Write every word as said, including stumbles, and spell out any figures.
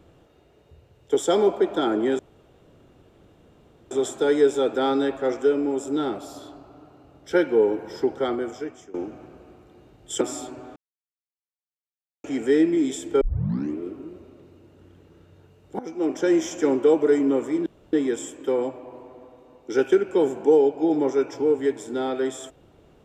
To samo pytanie zostaje zadane każdemu z nas. Czego szukamy w życiu? Co szczęśliwymi i spełnionymi? Ważną częścią dobrej nowiny jest to, że tylko w Bogu może człowiek znaleźć